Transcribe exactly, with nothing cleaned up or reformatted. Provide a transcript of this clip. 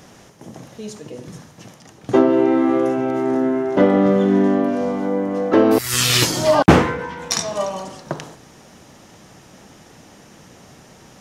Please begin.